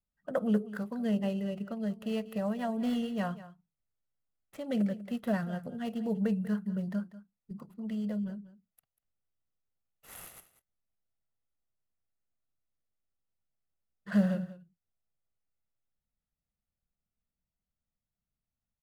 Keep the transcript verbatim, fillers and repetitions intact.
Có động lực, có người này lười thì có người kia kéo nhau đi ấy nhở. Thế mình là thi thoảng là cũng hay đi một mình thôi, một mình thôi, mình cũng không đi đông lắm.